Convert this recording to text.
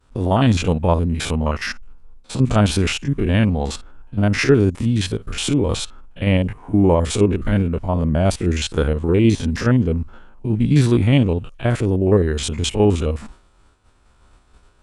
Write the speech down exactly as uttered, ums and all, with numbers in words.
The lions don't bother me so much. Sometimes they're stupid animals, and I'm sure that these that pursue us, and who are so dependent upon the masters that have raised and trained them, will be easily handled after the warriors are disposed of.